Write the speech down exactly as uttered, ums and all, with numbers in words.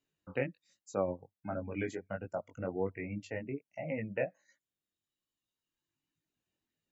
Important. So మన మురళి చెప్పినట్టు తప్పకుండా ఓటు వేయించండి. అండ్